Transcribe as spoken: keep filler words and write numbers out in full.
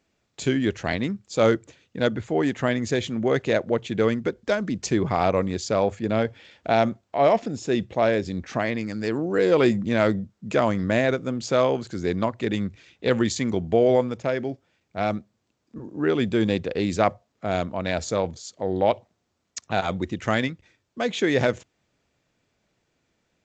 to your training. So, you know, before your training session, work out what you're doing, but don't be too hard on yourself. You know, um, I often see players in training and they're really, you know, going mad at themselves because they're not getting every single ball on the table. Um, really do need to ease up um, on ourselves a lot uh, with your training. Make sure you have